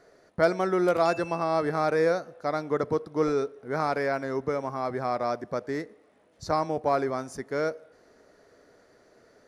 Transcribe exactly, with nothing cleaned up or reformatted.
පැල්මල්ලුල්ල රාජමහා විහාරය, කරංගොඩ පොත්ගොල් විහාරය යන උභය මහා විහාරාධිපති සාමෝපාලි වංශික